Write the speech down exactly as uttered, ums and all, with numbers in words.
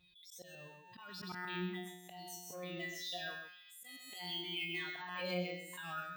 So Powers of Martin has been supporting this show since then, and now that is our